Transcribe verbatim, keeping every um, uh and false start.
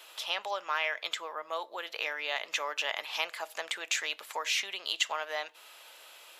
Campbell and Meyer into a remote wooded area in Georgia and handcuffed them to a tree before shooting each one of them